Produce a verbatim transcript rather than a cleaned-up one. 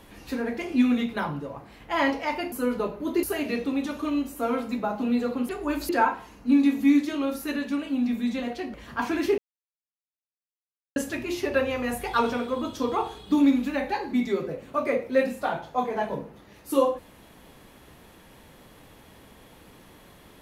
সেটার একটা ইউনিক নাম দেওয়া। এন্ড এক এক সার্চ দাও, প্রতি সাইডে তুমি যখন সার্চ দিবা, তুমি যখন ওয়েবসাইটটা ইন্ডিভিজুয়াল ওয়েবসাইটের জন্য ইন্ডিভিজুয়াল একটা আসলে সেটা নিয়ে আমি আজকে আলোচনা করব ছোট দু মিনিটের একটা ভিডিওতে। ওকে, লেটস স্টার্ট। ওকে, দেখো, সো